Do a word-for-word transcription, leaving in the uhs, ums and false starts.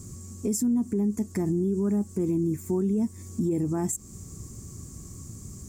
Es una planta carnívora perennifolia y herbácea.